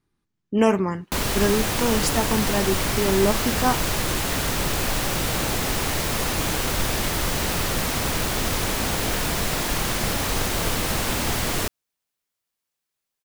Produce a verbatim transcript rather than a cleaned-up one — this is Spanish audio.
Norman, producto de esta contradicción lógica,